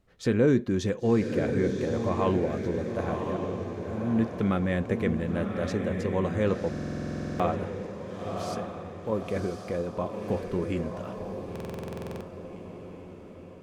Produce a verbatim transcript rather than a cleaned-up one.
Se löytyy se oikea hyökkääjä, joka haluaa tulla tähän. Ja nyt tämä meidän tekeminen näyttää sitä, että se voi olla helpompi saada se oikea hyökkääjä jopa kohtuu hintaa.